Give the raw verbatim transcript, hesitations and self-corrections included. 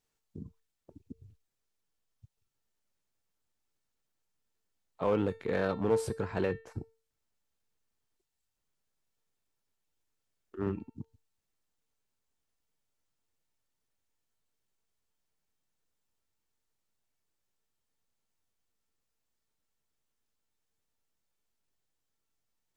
اقول لك آه، منسق رحلات. مم.